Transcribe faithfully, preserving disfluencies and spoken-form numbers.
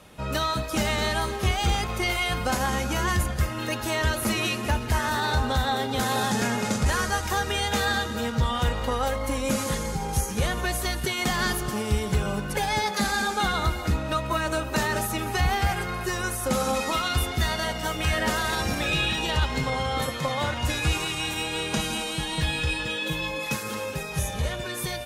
No quiero que te vayas, te quiero así cada mañana. Nada cambiará mi amor por ti, siempre sentirás que yo te amo. No puedo ver sin ver tus ojos, nada cambiará mi amor por ti.